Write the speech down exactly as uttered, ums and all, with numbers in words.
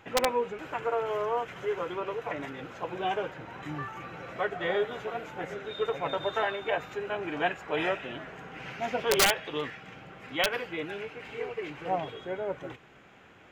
କଥା କହୁଛନ୍ତି ତାଙ୍କର କିଏ ଗରିବ ଲୋକ ପାଇନାହାନ୍ତି ସବୁ ଗାଁରେ ଅଛନ୍ତି ବଟ୍ ଯେହେତୁ ସେମାନେ ସ୍ପେସିଫିକ୍ ଗୋଟେ ଫଟୋ ଫଟୋ ଆଣିକି ଆସିଛନ୍ତି ତାଙ୍କୁ ଗ୍ରିଭାନ୍ସ କହିବା ପାଇଁ ୟା ଦେହରେ ଜେନ୍ୟୁଇନିଟି କିଏ ଗୋଟେ